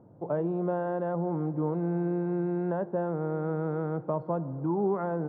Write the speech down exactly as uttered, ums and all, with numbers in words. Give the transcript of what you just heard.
أيمانهم جنة فصدوا عن